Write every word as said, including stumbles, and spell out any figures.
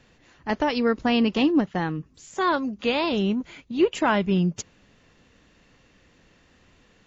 I thought you were playing a game with them. Some game? You try being... T